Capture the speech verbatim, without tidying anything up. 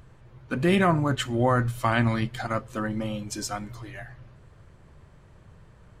The date on which Ward finally cut up the remains is unclear.